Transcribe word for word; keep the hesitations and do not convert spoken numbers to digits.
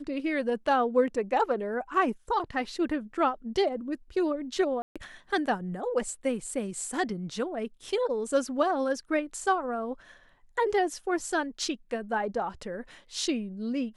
to hear that thou wert a governor, I thought I should have dropped dead with pure joy. And thou knowest they say sudden joy kills as well as great sorrow. And as for Sanchica thy daughter, she leaked